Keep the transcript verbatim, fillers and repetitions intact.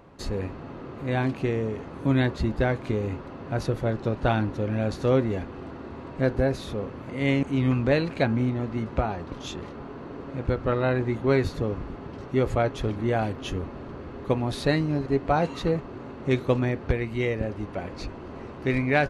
È anche una città che ha sofferto tanto nella storia e adesso è in un bel cammino di pace. E per parlare di questo io faccio il viaggio come segno di pace e come preghiera di pace. Vi ringrazio.